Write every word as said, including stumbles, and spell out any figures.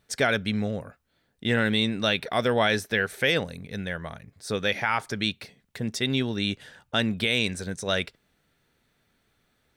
It's got to be more. You know what I mean? Like, otherwise they're failing in their mind. So they have to be c- continually on gains. And it's like,